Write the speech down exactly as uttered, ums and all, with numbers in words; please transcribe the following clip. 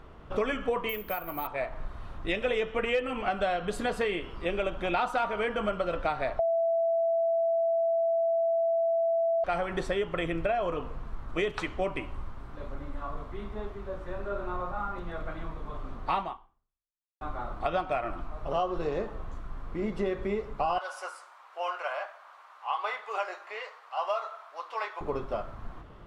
தொழில் போட்டியின் காரணமாக எங்களை எப்படியேனும் அந்த பிசினஸை எங்களுக்கு லாஸ் ஆக வேண்டும் என்பதற்காக வேண்டி செய்யப்படுகின்ற ஒரு முயற்சி போட்டி. ஆமா, அதுதான் காரணம். அதாவது பிஜேபி ஆர்எஸ்எஸ் போன்ற அமைப்புகளுக்கு அவர் ஒத்துழைப்பு கொடுத்தார்.